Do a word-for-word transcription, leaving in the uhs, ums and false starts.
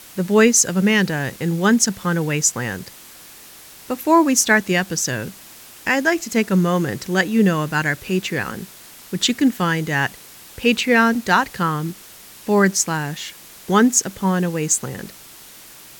the voice of Amanda in Once Upon a Wasteland. Before we start the episode, I'd like to take a moment to let you know about our Patreon, which you can find at patreon.com forward slash Once Upon a Wasteland.